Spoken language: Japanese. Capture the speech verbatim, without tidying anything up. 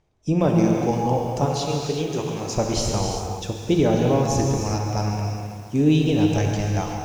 今流行の単身赴任族の寂しさをちょっぴり味わわせてもらったのも有意義な体験だ。